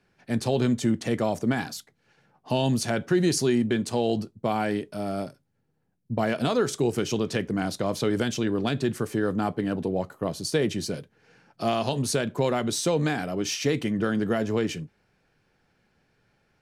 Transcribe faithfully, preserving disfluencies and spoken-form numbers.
and told him to take off the mask. Holmes had previously been told by uh, by another school official to take the mask off, so he eventually relented for fear of not being able to walk across the stage, he said. Uh, Holmes said, quote, "I was so mad, I was shaking during the graduation."